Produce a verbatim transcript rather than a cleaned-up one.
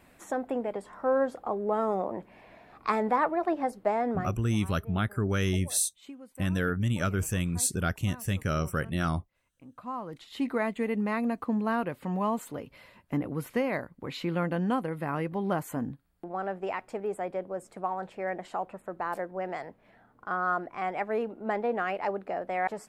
something that is hers alone. And that really has been my... I believe like microwaves, and there are many other things that I can't think of right now. In college, she graduated magna cum laude from Wellesley, and it was there where she learned another valuable lesson. One of the activities I did was to volunteer in a shelter for battered women. Um, and every Monday night I would go there, just